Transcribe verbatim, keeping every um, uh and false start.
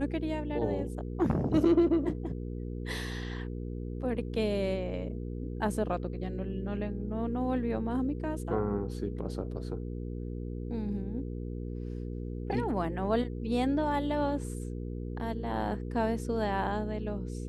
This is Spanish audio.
No quería hablar oh. de eso. Porque hace rato que ya no, no, le, no, no volvió más a mi casa. Ah, sí, pasa, pasa. Uh-huh. Pero bueno, volviendo a los a las cabezudeadas de los